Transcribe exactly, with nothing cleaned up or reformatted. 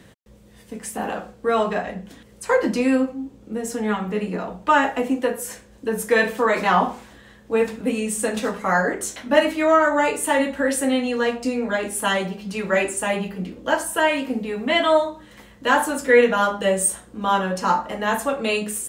fix that up real good. It's hard to do this when you're on video, but I think that's that's good for right now with the center part. But if you're a right-sided person and you like doing right side, you can do right side, you can do left side, you can do middle. That's what's great about this mono top, and that's what makes